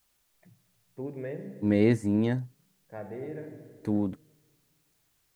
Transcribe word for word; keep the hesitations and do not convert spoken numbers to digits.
Tudo mesmo? Mesinha, Cadeira, tudo.